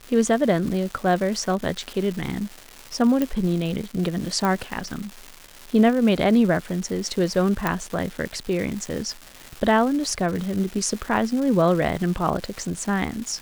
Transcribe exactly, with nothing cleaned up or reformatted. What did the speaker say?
He was evidently a clever, self-educated man, somewhat opinionated and given to sarcasm. He never made any references to his own past life or experiences, but Alan discovered him to be surprisingly well-read in politics and science.